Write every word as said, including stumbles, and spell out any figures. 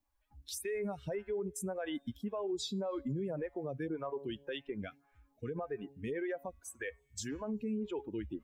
規制が廃業につながり行き場を失う犬や猫が出るなどといった意見がこれまでにメールやファックスでじゅうまんけん以上届いていま